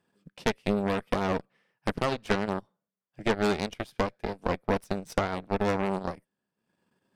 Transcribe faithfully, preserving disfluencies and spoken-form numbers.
kicking workout, I probably journal. I get really introspective, like what's inside, what do I really like